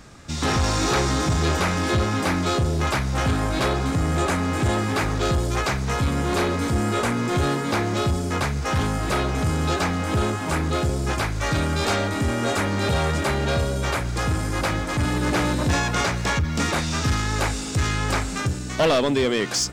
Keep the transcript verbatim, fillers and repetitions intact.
Hola, bon dia amics.